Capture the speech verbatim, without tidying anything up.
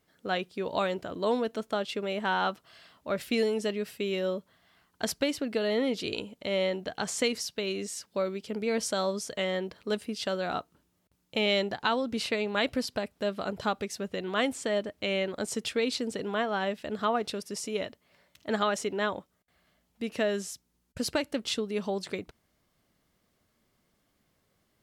like you aren't alone with the thoughts you may have or feelings that you feel. A space with good energy and a safe space where we can be ourselves and lift each other up. And I will be sharing my perspective on topics within mindset and on situations in my life and how I chose to see it and how I see it now. Because perspective truly holds great.